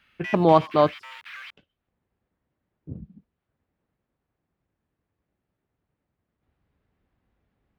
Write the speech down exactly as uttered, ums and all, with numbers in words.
تركب مواصلات.